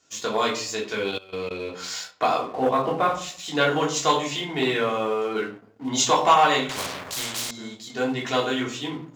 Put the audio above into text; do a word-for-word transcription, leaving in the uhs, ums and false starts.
Justement avec cette, heu, pas qu'on raconte pas finalement l'histoire du film, mais heu, une histoire parallèle quoi, qui qui donne des clins d'œil au film.